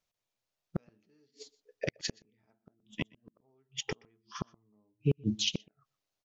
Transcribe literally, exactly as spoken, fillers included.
Well, this actually happens in an old story from Norwegian.